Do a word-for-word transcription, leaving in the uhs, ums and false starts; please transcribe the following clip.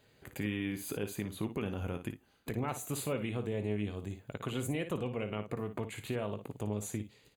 Tí s Esim sú úplne nahratí. Tak má to svoje výhody a nevýhody. Akože znie to dobre na prvé počutie, ale potom asi